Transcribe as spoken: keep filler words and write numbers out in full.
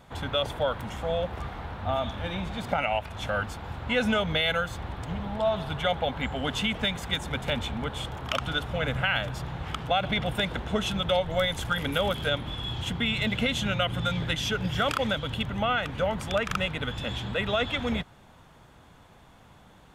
to thus far control, um, and he's just kind of off the charts. He has no manners. He loves to jump on people, which he thinks gets some attention, which up to this point it has. A lot of people think that pushing the dog away and screaming no at them should be indication enough for them that they shouldn't jump on them, but keep in mind, dogs like negative attention. They like it when you